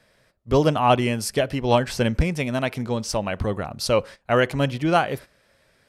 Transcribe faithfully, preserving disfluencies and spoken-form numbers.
build an audience, get people interested in painting, and then I can go and sell my program. So I recommend you do that. If